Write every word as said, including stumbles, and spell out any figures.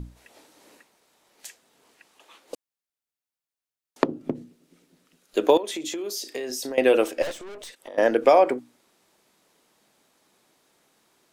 The bowl she chooses is made out of ash wood and about